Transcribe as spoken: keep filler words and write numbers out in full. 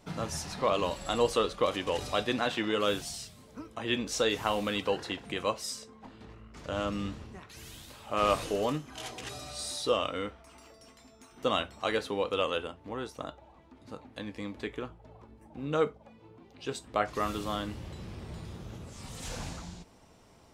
That's, that's quite a lot, and also it's quite a few bolts. I didn't actually realise, I didn't say how many bolts he'd give us um, per horn, so, don't know, I guess we'll work that out later. What is that? Is that anything in particular? Nope, just background design.